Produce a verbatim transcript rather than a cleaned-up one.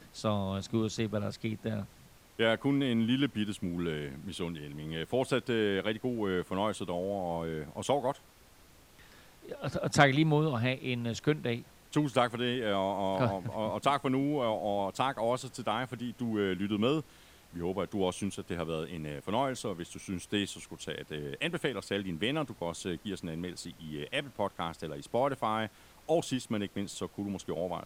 Så jeg skal ud og se, hvad der er sket der. Jeg er kun en lille bitte smule øh, misundelig, Elming. Fortsat øh, rigtig god øh, fornøjelse derovre, og, øh, og sov godt. Og, og tak lige mod at have en øh, skøn dag. Tusind tak for det, og, og, og, og, og tak for nu, og, og tak også til dig, fordi du øh, lyttede med. Vi håber, at du også synes, at det har været en øh, fornøjelse, og hvis du synes det, så skulle du tage et øh, anbefale os til alle dine venner. Du kan også øh, give os en anmeldelse i øh, Apple Podcast eller i Spotify. Og sidst, men ikke mindst, så kunne du måske overveje